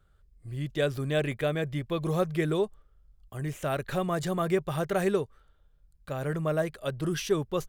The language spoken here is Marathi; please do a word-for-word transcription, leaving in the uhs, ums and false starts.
मी त्या जुन्या रिकाम्या दीपगृहात गेलो आणि सारखा माझ्या मागे पाहत राहिलो, कारण मला एक अदृश्य उपस्थिती